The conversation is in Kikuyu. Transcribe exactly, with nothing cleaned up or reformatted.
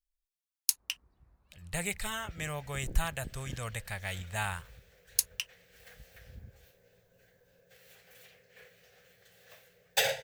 Ndagĩka mĩrongo ĩtandatũ ithondekaga ithaa.